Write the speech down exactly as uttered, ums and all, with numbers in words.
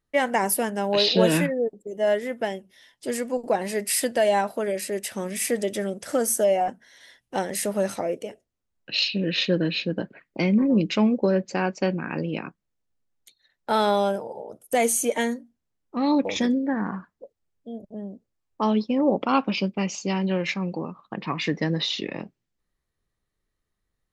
这样打算的。我我是是，觉得日本就是不管是吃的呀，或者是城市的这种特色呀，嗯，是会好一点。是是的，是的。哎，那你中国的家在哪里啊？嗯，我在西安，哦，我们真的啊？嗯嗯。哦，因为我爸爸是在西安，就是上过很长时间的学。